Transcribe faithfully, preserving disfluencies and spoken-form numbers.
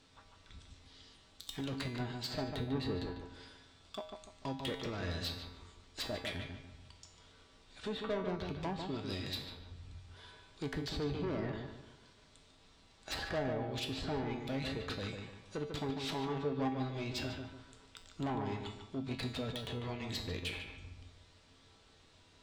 And looking now, it's time to wizard object layers section. If we scroll down to the bottom of this, we can see here a scale which is saying basically that a zero point five of one millimeter line will be converted to a running stitch.